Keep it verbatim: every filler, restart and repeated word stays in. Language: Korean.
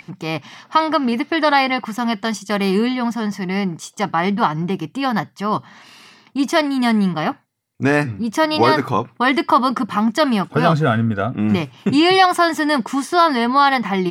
이렇게 황금 미드필더 라인을 구성했던 시절의 이을용 선수는 진짜 말도 안 되게 뛰어났죠. 이천이 년인가요? 네. 이천이 년 월드컵. 월드컵은 그 방점이었고요. 화장실 아닙니다. 음. 네. 이을용 선수는 구수한 외모와는 달리